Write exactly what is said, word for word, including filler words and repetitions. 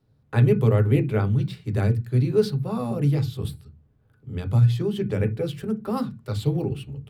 امہ براڈوے ڈراماہٕچ ہدایت کٲری ٲس واریاہ سست۔ مےٚ باسیوٚو ز ڈایریکٹرس چھنہٕ کانٛہہ تصور اوسمت۔